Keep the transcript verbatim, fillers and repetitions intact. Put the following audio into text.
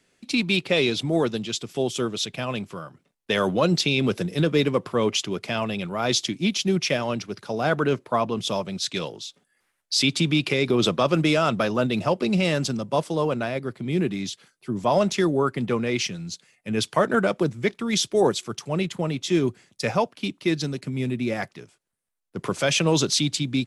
T B K is more than just a full-service accounting firm. They are one team with an innovative approach to accounting and rise to each new challenge with collaborative problem-solving skills. C T B K goes above and beyond by lending helping hands in the Buffalo and Niagara communities through volunteer work and donations, and is partnered up with Victory Sports for twenty twenty-two to help keep kids in the community active. The professionals at C T B